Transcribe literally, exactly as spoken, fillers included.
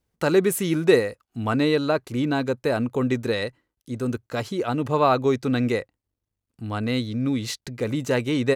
ತಲೆಬಿಸಿ ಇಲ್ದೇ ಮನೆಯೆಲ್ಲ ಕ್ಲೀನಾಗತ್ತೆ ಅನ್ಕೊಂಡಿದ್ರೆ ಇದೊಂದ್ ಕಹಿ ಅನುಭವ ಆಗೋಯ್ತು ನಂಗೆ. ಮನೆ ಇನ್ನೂ ಇಷ್ಟ್ ಗಲೀಜಾಗೇ ಇದೆ.